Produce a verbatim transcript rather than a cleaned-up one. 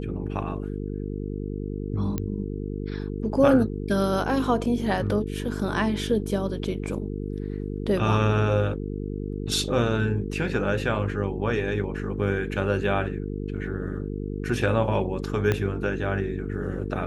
就能爬了。哦，不过你的爱好听起来都是很爱社交的这种，对吧？呃，嗯，听起来像是我也有时会宅在家里，就是之前的话，我特别喜欢在家里就是打